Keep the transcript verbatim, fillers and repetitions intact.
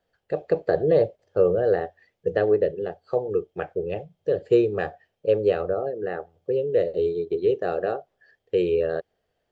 Cấp cấp tỉnh em thường là người ta quy định là không được mặc quần ngắn, tức là khi mà em vào đó em làm cái vấn đề về giấy tờ đó thì